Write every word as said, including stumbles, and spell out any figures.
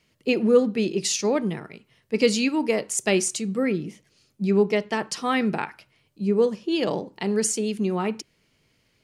it will be extraordinary because you will get space to breathe. You will get that time back. You will heal and receive new ideas.